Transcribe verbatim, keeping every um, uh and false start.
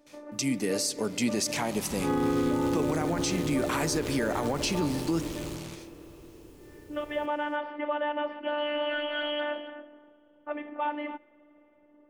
do this or do this kind of thing. But what I want you to do, eyes up here, I want you to look.